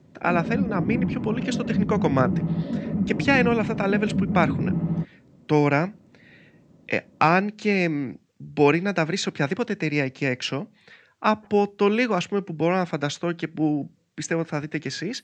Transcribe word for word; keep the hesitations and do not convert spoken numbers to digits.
αλλά θέλει να μείνει πιο πολύ και στο τεχνικό κομμάτι. Και ποια είναι όλα αυτά τα levels που υπάρχουν. Τώρα, ε, αν και μπορεί να τα βρει σε οποιαδήποτε εταιρεία εκεί έξω, από το λίγο ας πούμε που μπορώ να φανταστώ και που πιστεύω ότι θα δείτε κι εσείς,